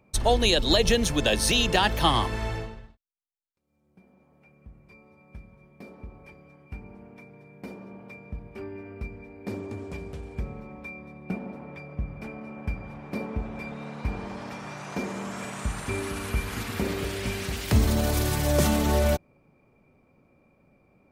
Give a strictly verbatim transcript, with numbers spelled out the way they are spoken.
Only at legends with a Z dot com.